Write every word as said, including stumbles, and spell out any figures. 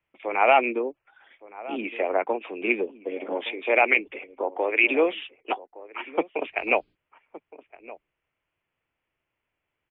fue nadando y se habrá confundido, pero sinceramente, cocodrilos, no, o sea, no, o sea, no.